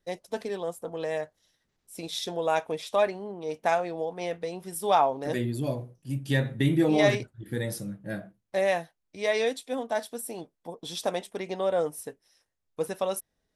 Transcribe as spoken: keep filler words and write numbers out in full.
É tudo aquele lance da mulher se estimular com historinha e tal, e o homem é bem visual, É né? bem visual. E que é bem E biológico aí, a diferença, né? É. é, e aí eu ia te perguntar, tipo assim, por- justamente por ignorância. Você falou assim.